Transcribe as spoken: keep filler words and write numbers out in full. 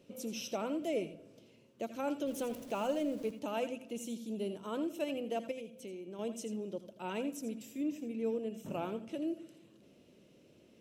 zustande. Der Kanton Sankt Gallen beteiligte sich in den Anfängen der B T neunzehnhunderteins mit fünf Millionen Franken